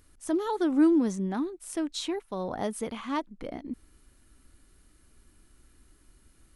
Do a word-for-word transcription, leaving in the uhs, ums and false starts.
Somehow the room was not so cheerful as it had been.